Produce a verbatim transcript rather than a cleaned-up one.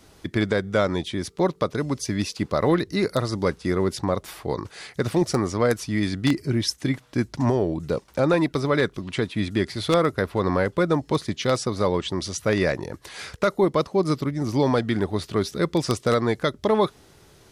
И передать данные через порт потребуется ввести пароль и разблокировать смартфон. Эта функция называется ю эс би Restricted Mode. Она не позволяет подключать ю эс би-аксессуары к айфонам и айпэдам после часа в залоченном состоянии. Такой подход затруднит взлом мобильных устройств Apple со стороны как правоохранительных,